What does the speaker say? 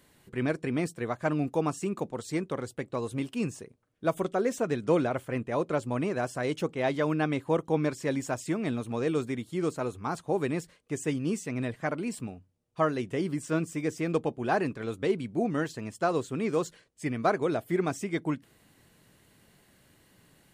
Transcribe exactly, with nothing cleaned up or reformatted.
El primer trimestre bajaron un coma cinco por ciento respecto a dos mil quince. La fortaleza del dólar frente a otras monedas ha hecho que haya una mejor comercialización en los modelos dirigidos a los más jóvenes que se inician en el harlismo. Harley Davidson sigue siendo popular entre los baby boomers en Estados Unidos, sin embargo, la firma sigue cultivando